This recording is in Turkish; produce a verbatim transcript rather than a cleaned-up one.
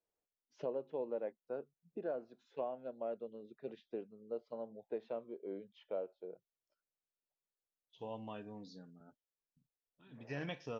Salata olarak da birazcık soğan ve maydanozu karıştırdığında sana muhteşem bir öğün çıkartıyor. Soğan maydanoz yanına. Bir denemek lazım.